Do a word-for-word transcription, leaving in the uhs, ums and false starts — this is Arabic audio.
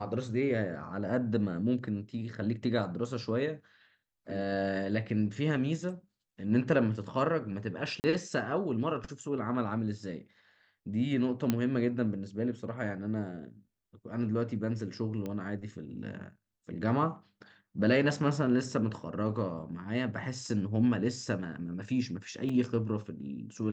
على الدراسة دي على قد ما ممكن تيجي خليك تيجي على الدراسة شوية. آه لكن فيها ميزة، ان انت لما تتخرج ما تبقاش لسه اول مرة تشوف سوق العمل عامل ازاي. دي نقطة مهمة جدا بالنسبة لي بصراحة. يعني انا انا دلوقتي بنزل شغل وانا عادي في ال- في الجامعة، بلاقي ناس مثلا لسه متخرجة معايا، بحس ان هم لسه ما ما ما فيش ما فيش اي خبرة في سوق